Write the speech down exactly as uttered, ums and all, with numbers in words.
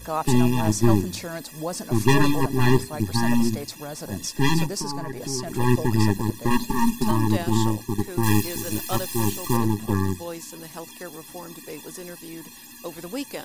option unless health insurance wasn't affordable to ninety-five percent of the state's residents. So this is going to be a central focus of the debate. Tom Daschle, who is an unofficial but important voice in the health care reform debate, was interviewed over the weekend